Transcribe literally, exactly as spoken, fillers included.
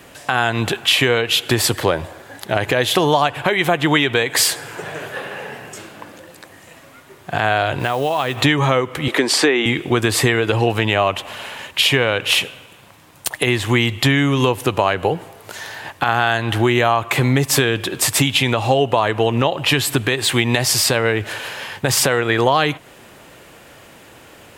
and church discipline. Okay, just a lie. Hope you've had your Weetabix. Uh, now, what I do hope you can see with us here at the Hull Vineyard Church is we do love the Bible, and we are committed to teaching the whole Bible, not just the bits we necessarily necessarily like.